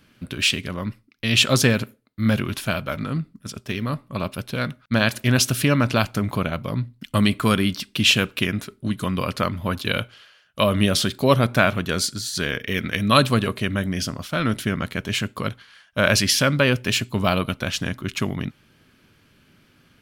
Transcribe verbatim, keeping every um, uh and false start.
jelentősége van. És azért merült fel bennem ez a téma alapvetően, mert én ezt a filmet láttam korábban, amikor így kisebbként úgy gondoltam, hogy uh, mi az, hogy korhatár, hogy az, az én, én nagy vagyok, én megnézem a felnőtt filmeket, és akkor uh, ez is szembe jött, és akkor válogatás nélkül csomó mind.